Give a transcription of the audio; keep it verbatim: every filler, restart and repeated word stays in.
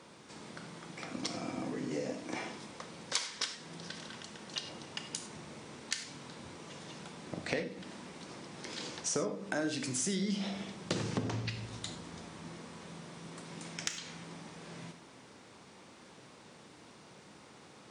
Come on, where you at? Okay. So, as you can see,